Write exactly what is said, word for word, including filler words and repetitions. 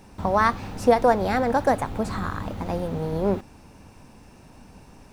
เพราะว่าเชื้อตัวนี้มันก็เกิดจากผู้ชายอะไรอย่างนี้